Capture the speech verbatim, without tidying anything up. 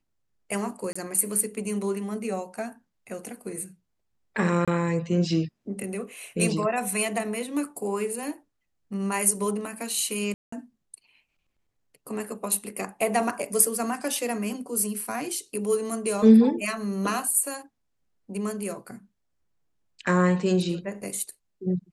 é uma coisa, mas se você pedir um bolo de mandioca, é outra coisa, Ah, entendi, entendeu? entendi. Embora venha da mesma coisa, mas o bolo de macaxeira, como é que eu posso explicar? É da, ma- é- você usa a macaxeira mesmo, cozinha e faz, e o bolo de mandioca Uhum. é a massa de mandioca. Ah, Eu entendi. detesto.